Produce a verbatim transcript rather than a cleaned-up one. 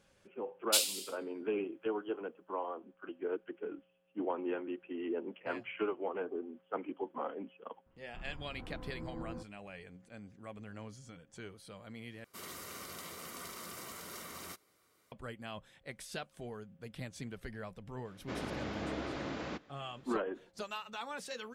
feel threatened, but I mean, they, they were giving it to Braun pretty good because he won the M V P, and Kemp yeah. should have won it in some people's minds. So yeah, and well, he kept hitting home runs in L A and, and rubbing their noses in it too. So I mean, he did up right now, except for they can't seem to figure out the Brewers, which is kind of interesting. Um, so, right. So now I want to say the.